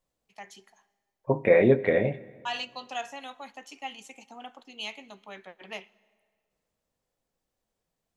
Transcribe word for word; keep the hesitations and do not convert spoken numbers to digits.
esta chica. Ok, ok. Al encontrarse de nuevo con esta chica, él dice que esta es una oportunidad que él no puede perder.